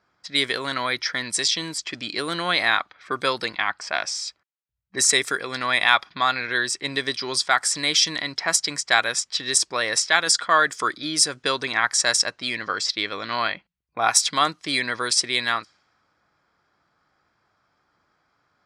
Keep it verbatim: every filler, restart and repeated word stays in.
City of Illinois transitions to the Illinois app for building access. The Safer Illinois app monitors individuals' vaccination and testing status to display a status card for ease of building access at the University of Illinois. Last month, the university announced